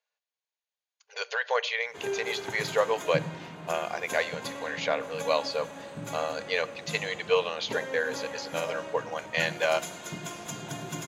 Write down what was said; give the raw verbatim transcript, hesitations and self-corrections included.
The three-point shooting continues to be a struggle, but uh, I think I U on two-pointers shot it really well. So, uh, you know, continuing to build on a strength there is, is another important one. And uh,